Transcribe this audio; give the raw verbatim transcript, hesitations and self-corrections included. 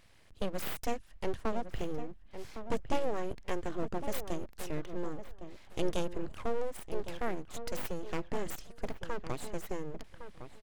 He was stiff and full of pain, but daylight and the hope of escape cheered him up, and gave him coolness and courage to see how best he could accomplish his end.